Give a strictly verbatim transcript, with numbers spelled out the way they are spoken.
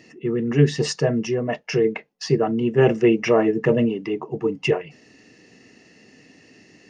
yw unrhyw system geometrig sydd â nifer feidraidd gyfyngedig o bwyntiau.